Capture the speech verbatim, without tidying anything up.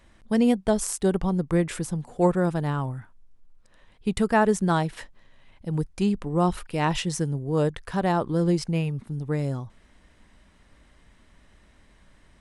When he had thus stood upon the bridge for some quarter of an hour, he took out his knife, and with deep, rough gashes in the wood, cut out Lily's name from the rail.